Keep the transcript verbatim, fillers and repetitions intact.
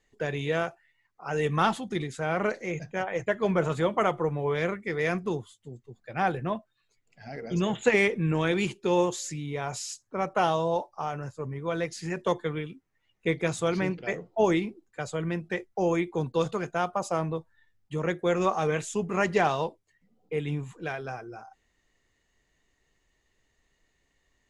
gustaría además utilizar esta, esta conversación para promover que vean tus, tus, tus canales, ¿no? Ah, gracias. Y no sé, no he visto si has tratado a nuestro amigo Alexis de Tocqueville, que casualmente sí, claro. hoy, casualmente hoy, con todo esto que estaba pasando, yo recuerdo haber subrayado el, la, la, la